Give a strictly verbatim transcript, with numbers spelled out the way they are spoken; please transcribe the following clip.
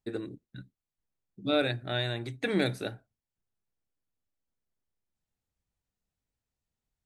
Dedim. Bari aynen. Gittin mi yoksa?